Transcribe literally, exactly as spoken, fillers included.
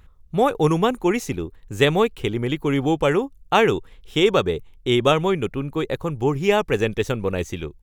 মই অনুমান কৰিছিলো যে মই খেলিমেলি কৰিবও পাৰোঁ আৰু সেইবাবে এইবাৰ মই নতুনকৈ এখন বঢ়িয়া প্ৰেজেণ্টেশ্যন বনাইছিলোঁ।